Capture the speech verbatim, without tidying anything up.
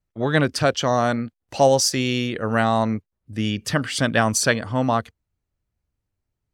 we're going to touch on policy around the ten percent down second home occupancy